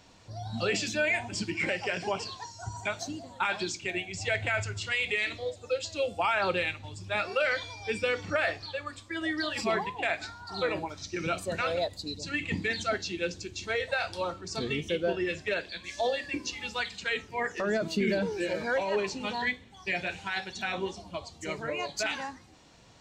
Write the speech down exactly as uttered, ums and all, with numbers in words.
Alicia's doing it? This would be great, guys. Watch it. No, I'm just kidding. You see, our cats are trained animals, but they're still wild animals, and that lure is their prey. They worked really, really hard to catch, so I don't want to just give it up for nothing. So we convince our cheetahs to trade that lure for something equally as good. And the only thing cheetahs like to trade for is hurry up, cheetah. They're always hungry. They have that high metabolism, helps them go real fast.